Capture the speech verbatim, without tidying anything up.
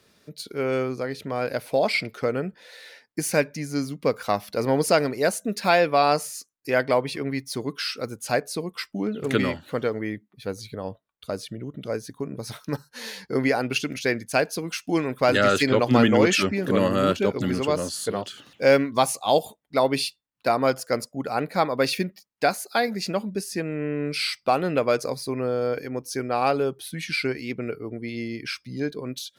äh, sage ich mal, erforschen können, ist halt diese Superkraft. Also man muss sagen, im ersten Teil war es ja, glaube ich, irgendwie zurück, also Zeit zurückspulen. Irgendwie, genau. Ich konnte irgendwie, ich weiß nicht genau, dreißig Minuten, dreißig Sekunden, was auch immer, irgendwie an bestimmten Stellen die Zeit zurückspulen und quasi ja, die Szene nochmal neu spielen. Genau, oder eine Minute, ja, ich glaub, irgendwie Minute sowas. Genau. Ähm, was auch, glaube ich, damals ganz gut ankam. Aber ich finde das eigentlich noch ein bisschen spannender, weil es auf so eine emotionale, psychische Ebene irgendwie spielt und